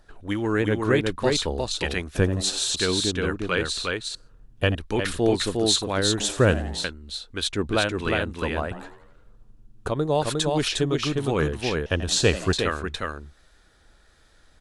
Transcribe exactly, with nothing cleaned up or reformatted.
We were in we a were great, in a great bustle, bustle, getting things stowed, stowed in their place, in their place and boatfuls of the squire's friends, friends, Mister Blandly and the like, coming off coming to off wish him a good voyage, voyage and a safe return. Safe return.